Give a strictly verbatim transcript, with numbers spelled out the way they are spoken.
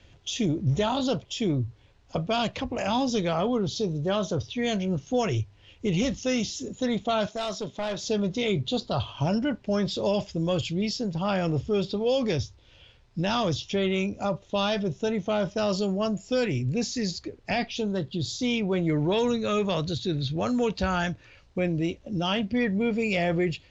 two. The Dow's up two. About a couple of hours ago, I would have said the Dow's up three hundred forty. It hit thirty-five thousand five hundred seventy-eight, just one hundred points off the most recent high on the first of August. Now it's trading up five at thirty-five thousand one hundred thirty. This is action that you see when you're rolling over. I'll just do this one more time. When the nine-period moving average